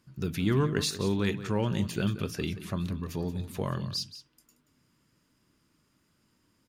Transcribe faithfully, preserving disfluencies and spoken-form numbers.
The viewer is slowly drawn into empathy from the revolving forms.